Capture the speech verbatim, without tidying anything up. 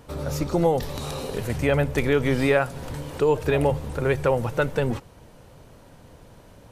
Así como efectivamente creo que hoy día todos tenemos, tal vez estamos bastante angustiados